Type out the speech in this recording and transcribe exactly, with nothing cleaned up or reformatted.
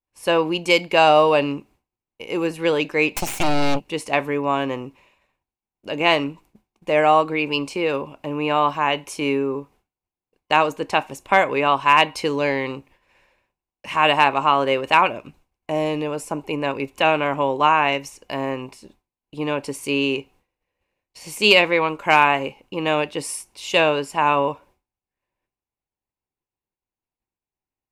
So we did go, and it was really great to see just everyone. And again, they're all grieving too. And we all had to, that was the toughest part. We all had to learn how to have a holiday without him. And it was something that we've done our whole lives. And, you know, to see, to see everyone cry, you know, it just shows how